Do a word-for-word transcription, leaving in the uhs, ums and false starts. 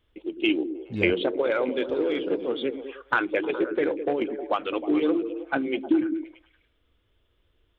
ejecutivo. Yeah. Ellos se apoderaron de todo eso, entonces, ante el desespero, hoy, cuando no pudieron admitir